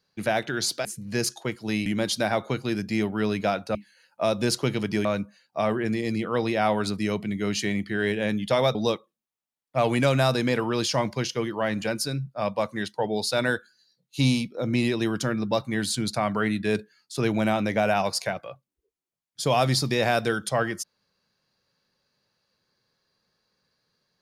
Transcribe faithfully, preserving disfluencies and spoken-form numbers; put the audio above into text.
factors this quickly. You mentioned that how quickly the deal really got done. Uh, this quick of a deal done uh, in the in the early hours of the open negotiating period. And you talk about the look. Uh, we know now they made a really strong push to go get Ryan Jensen, uh, Buccaneers Pro Bowl center. He immediately returned to the Buccaneers as soon as Tom Brady did. So they went out and they got Alex Kappa. So obviously they had their targets